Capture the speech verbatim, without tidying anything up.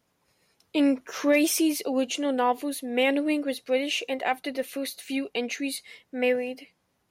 In Creasey's original novels, Manwing was British and after the first few entries, married.